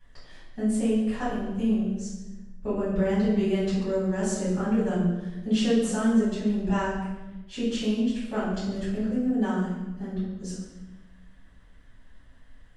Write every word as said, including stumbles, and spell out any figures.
and safe cutting things. But when Brandon began to grow restive under them and showed signs of turning back, she changed front in the twinkling of an eye and was